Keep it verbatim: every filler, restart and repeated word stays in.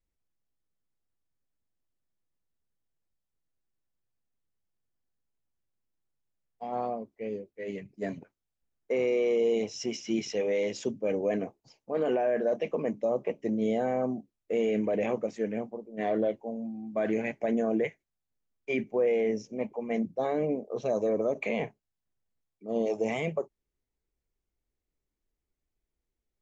Ah, ok, ok, entiendo. Eh, sí, sí, se ve súper bueno. Bueno, la verdad te he comentado que tenía eh, en varias ocasiones oportunidad de hablar con varios españoles y pues me comentan, o sea, de verdad que me dejan